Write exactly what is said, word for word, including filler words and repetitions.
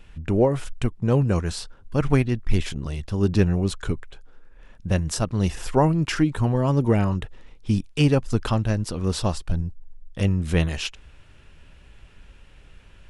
Dwarf took no notice, but waited patiently till the dinner was cooked. Then suddenly throwing Treecomber on the ground, he ate up the contents of the saucepan and vanished.